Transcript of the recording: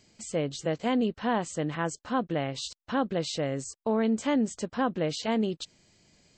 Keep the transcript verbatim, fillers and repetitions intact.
message that any person has published, publishes, or intends to publish any